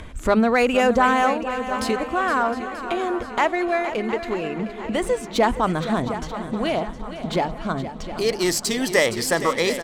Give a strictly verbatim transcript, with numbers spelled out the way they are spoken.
From the radio From the dial radio to the cloud and everywhere in between, this is Jeff on the Hunt with Jeff Hunt. It is Tuesday, December eighth.